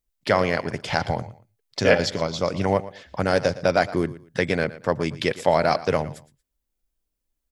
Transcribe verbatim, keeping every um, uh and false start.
going out with a cap on to yeah. those guys. Like, you know what? I know that they're that good. They're going to probably get fired up that I'm